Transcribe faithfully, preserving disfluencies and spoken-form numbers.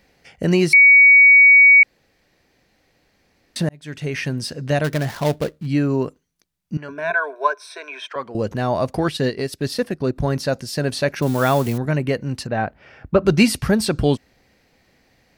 And these exhortations that are going to help you no matter what sin you struggle with. Now, of course, it, it specifically points out the sin of sexual immorality, and we're going to get into that. But but these principles